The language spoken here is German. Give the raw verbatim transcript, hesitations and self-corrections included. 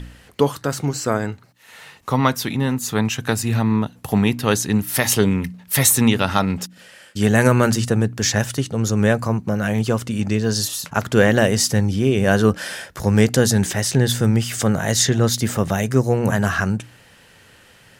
Doch, das muss sein. Kommen wir mal zu Ihnen, Sven Schöcker. Sie haben Prometheus in Fesseln, fest in Ihrer Hand. Je länger man sich damit beschäftigt, umso mehr kommt man eigentlich auf die Idee, dass es aktueller ist denn je. Also Prometheus in Fesseln ist für mich von Aeschylus die Verweigerung einer Hand.